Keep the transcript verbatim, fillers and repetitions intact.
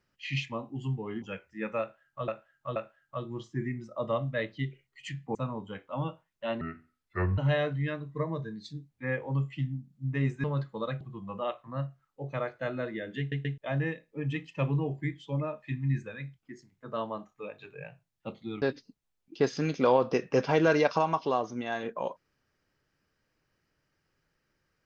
şişman, uzun boylu olacaktı ya da Hogwarts dediğimiz adam belki küçük boydan olacaktı ama yani evet. hayal dünyanı kuramadığın için ve onu filmde izlediğin otomatik olarak okuduğunda da aklına o karakterler gelecek. Yani önce kitabını okuyup sonra filmini izlemek kesinlikle daha mantıklı bence de yani. Katılıyorum. Evet, kesinlikle o de- detayları yakalamak lazım yani. O